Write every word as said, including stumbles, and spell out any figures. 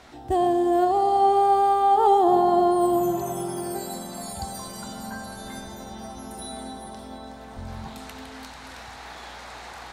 The Lord.